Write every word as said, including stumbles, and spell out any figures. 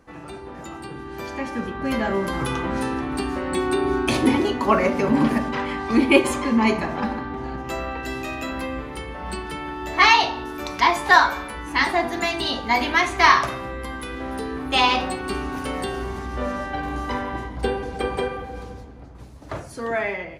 来た人びっくりだろうな。何これって思う。嬉しくないかな。はい、ラストさんさつめになりました。でそれ